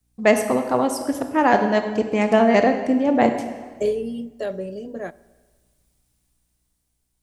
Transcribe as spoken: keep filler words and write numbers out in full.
Soubesse colocar o açúcar separado, né? Porque tem a galera que tem diabetes. Eita, bem lembrado.